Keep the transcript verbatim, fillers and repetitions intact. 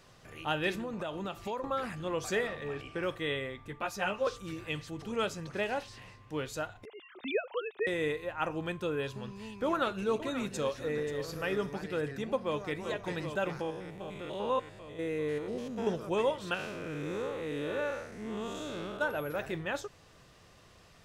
a Desmond de alguna forma, no lo sé. eh, Espero que, que pase algo y en futuras entregas pues a, eh, argumento de Desmond. Pero bueno, lo que he dicho, eh, se me ha ido un poquito del tiempo, pero quería comentar un poco. eh, Un buen juego. La verdad que me ha sorprendido.